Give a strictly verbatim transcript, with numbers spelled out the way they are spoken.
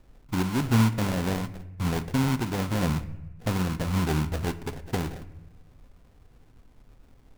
Religion and Iran, and returning to their home, having abandoned the hopeless case.